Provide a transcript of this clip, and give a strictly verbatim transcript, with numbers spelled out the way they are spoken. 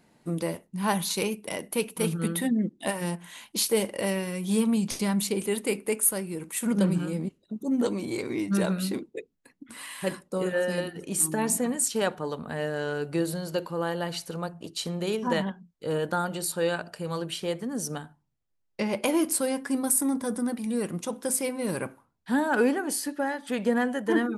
de her şey e, tek Hı tek hı. bütün e, işte e, yiyemeyeceğim şeyleri tek tek sayıyorum. Şunu Hı da mı hı. yiyemeyeceğim, bunu da mı Hı yiyemeyeceğim hı. şimdi? Hadi, Doğru e, söylüyorsun. isterseniz şey yapalım. E, gözünüzde kolaylaştırmak için değil de Ha. e, daha önce soya kıymalı bir şey yediniz mi? E, evet, soya kıymasının tadını biliyorum. Çok da seviyorum. Ha öyle mi? Süper. Çünkü genelde deneme